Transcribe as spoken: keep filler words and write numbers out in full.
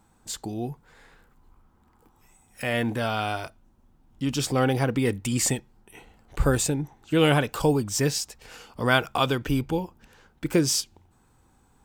school. And uh, you're just learning how to be a decent person. You learn how to coexist around other people, because